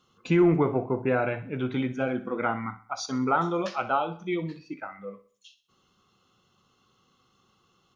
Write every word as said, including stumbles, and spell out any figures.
Chiunque può copiare ed utilizzare il programma, assemblandolo ad altri o modificandolo.